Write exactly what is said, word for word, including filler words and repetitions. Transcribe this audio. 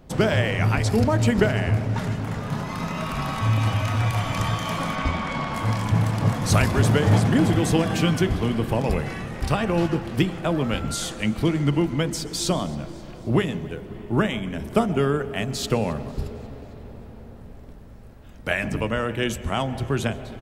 Bay High School Marching Band. Cypress Bay's musical selections include the following. Titled The Elements, including the movements Sun, Wind, Rain, Thunder, and Storm. Bands of America is proud to present